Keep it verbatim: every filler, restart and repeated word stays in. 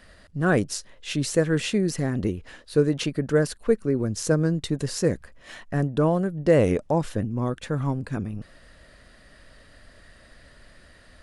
Nights she set her shoes handy so that she could dress quickly when summoned to the sick, and dawn of day often marked her homecoming.